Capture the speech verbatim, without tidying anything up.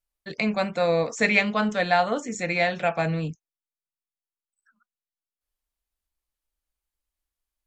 En cuanto, sería en cuanto a helados y sería el Rapa Nui.